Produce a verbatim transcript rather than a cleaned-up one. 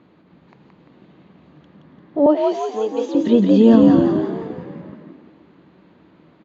Офисный беспредел.